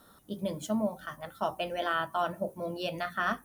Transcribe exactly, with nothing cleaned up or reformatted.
อีกหนึ่งชั่วโมงค่ะงั้นขอเป็นเวลาตอนหกโมงเย็นนะคะ